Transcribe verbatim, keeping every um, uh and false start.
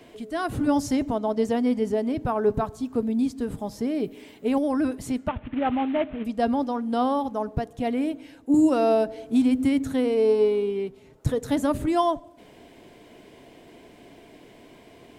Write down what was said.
qui était influencé pendant des années et des années par le Parti communiste français. Et on le, c'est particulièrement net, évidemment, dans le Nord, dans le Pas-de-Calais, où euh, il était très, très, très influent.